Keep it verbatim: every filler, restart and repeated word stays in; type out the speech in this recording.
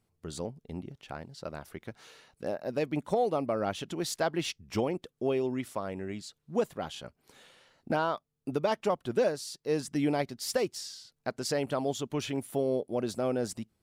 Brazil, India, China, South Africa, they've been called on by Russia to establish joint oil refineries with Russia. Now, the backdrop to this is the United States, at the same time also pushing for what is known as the